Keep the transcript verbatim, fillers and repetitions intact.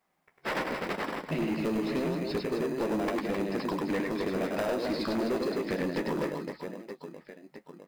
En disolución se pueden formar diferentes complejos hidratados isómeros de diferente color.